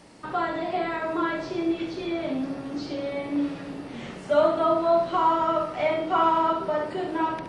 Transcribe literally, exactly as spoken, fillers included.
Father, hear my chinny chin chin. So go will pop and pop, but could not